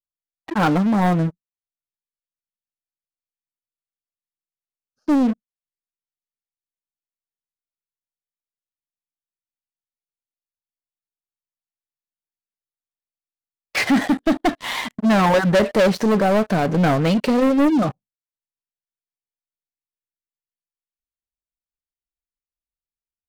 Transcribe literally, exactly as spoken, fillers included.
Ah, normal, né. Sim. Não, eu detesto lugar lotado. Não, nem quero ir não.